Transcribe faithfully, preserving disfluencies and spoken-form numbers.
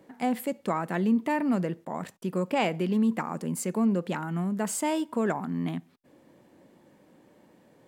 è effettuata all'interno del portico, che è delimitato in secondo piano da sei colonne.